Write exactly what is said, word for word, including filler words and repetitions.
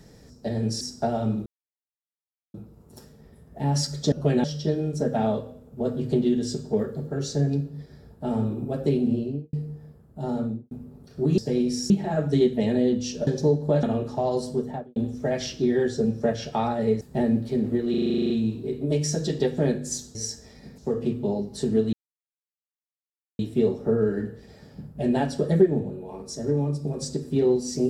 and um, ask questions about what you can do to support the person, um, what they need. Um, we space we have the advantage of gentle question on calls with having fresh ears and fresh eyes, and can really, it makes such a difference for people to really feel heard. And that's what everyone wants. Everyone wants to feel seen.